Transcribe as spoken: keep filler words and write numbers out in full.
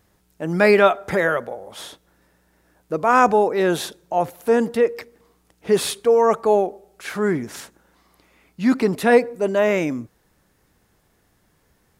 and made up parables. The Bible is authentic, historical truth. You can take the name